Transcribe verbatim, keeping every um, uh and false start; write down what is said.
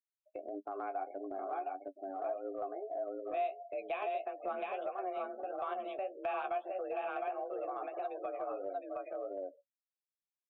samaratım samaratım uygulamayı ve gerçekten kullandıkları zaman hani kullandıkları zaman işte beraber ses beraber olduğu zaman mesela biz başarılı biz başarılı